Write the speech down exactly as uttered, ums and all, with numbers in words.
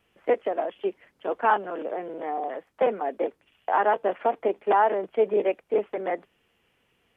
trecerea și ciocanul în stemă, deci arată foarte clar în ce direcție se merge